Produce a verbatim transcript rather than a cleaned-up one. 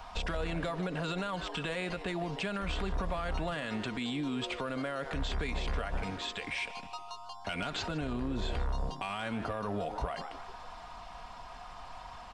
Australian government has announced today that they will generously provide land to be used for an American space tracking station. And that's the news. I'm Carter Walkwright.